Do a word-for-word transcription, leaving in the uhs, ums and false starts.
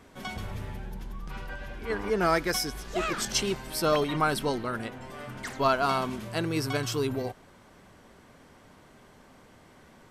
You know, I guess it's it's cheap, so you might as well learn it. But um, enemies eventually will